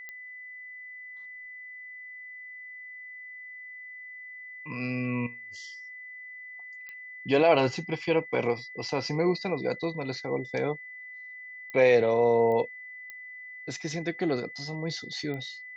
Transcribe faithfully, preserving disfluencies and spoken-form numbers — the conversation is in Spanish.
Mm, yo la verdad sí prefiero perros. O sea, sí me gustan los gatos, no les hago el feo, pero es que siento que los gatos son muy sucios.